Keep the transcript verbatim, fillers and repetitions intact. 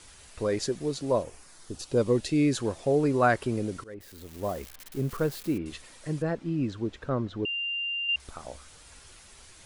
place it was low. Its devotees were wholly lacking in the graces of life, in prestige, and that ease which comes with power.